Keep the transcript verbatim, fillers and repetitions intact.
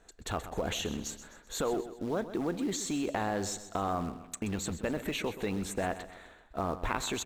tough questions. So what what do you see as um, you know some beneficial things that uh, pastors